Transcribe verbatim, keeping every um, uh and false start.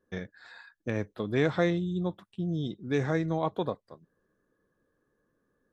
えっと、礼拝の時に、礼拝の後だったん